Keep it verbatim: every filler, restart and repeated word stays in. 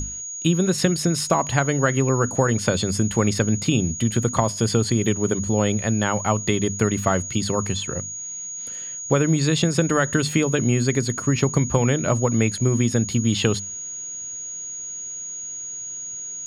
Even The Simpsons stopped having regular recording sessions in twenty seventeen due to the costs associated with employing a now outdated thirty-five piece orchestra. Whether musicians and directors feel that music is a crucial component of what makes movies and T V shows